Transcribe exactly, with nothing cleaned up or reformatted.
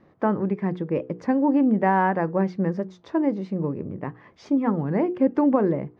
듣던 우리 가족의 애창곡입니다 라고 하시면서 추천해 주신 곡입니다. 신향원의 개똥벌레.